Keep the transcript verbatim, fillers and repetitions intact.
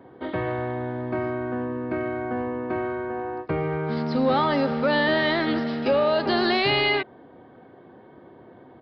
To all your friends,